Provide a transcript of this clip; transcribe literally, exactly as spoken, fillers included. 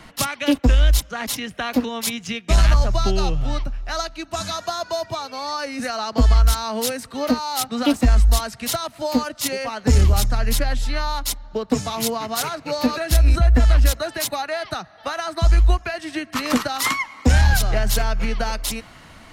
Paga tanto, os artistas comem de graça, porra. Puta, ela que paga babão pra nós. Ela mama na rua escura, nos acessos nós que tá forte. O padrinho gosta de festinha, botou pra rua várias globas. trezentos e oitenta, G dois tem quarenta, várias nove com pede de trinta. Essa é a vida aqui.